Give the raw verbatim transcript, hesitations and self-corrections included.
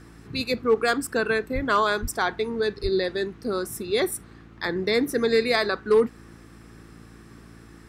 P के programmes कर रहे थे. Now I am starting with eleventh C S and then similarly I will upload